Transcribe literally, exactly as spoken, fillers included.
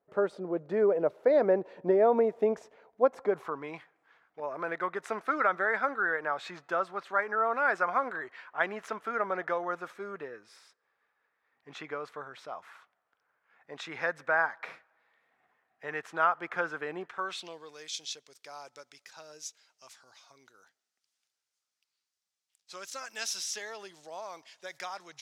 a person would do in a famine, Naomi thinks, what's good for me? Well, I'm going to go get some food. I'm very hungry right now. She does what's right in her own eyes. I'm hungry. I need some food. I'm going to go where the food is. And she goes for herself. And she heads back. And it's not because of any personal relationship with God, but because of her hunger. So it's not necessarily wrong that God would